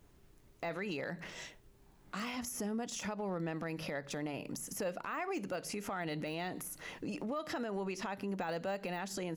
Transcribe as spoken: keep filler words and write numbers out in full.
every year, I have so much trouble remembering character names. So if I read the book too far in advance, we'll come and we'll be talking about a book, and Ashley and